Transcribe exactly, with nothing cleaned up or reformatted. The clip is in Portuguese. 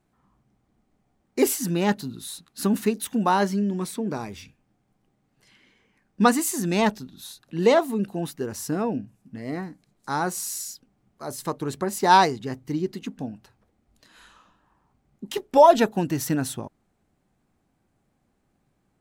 Esses métodos são feitos com base em uma sondagem. Mas esses métodos levam em consideração, né, as, as fatores parciais, de atrito e de ponta. O que pode acontecer na sua aula?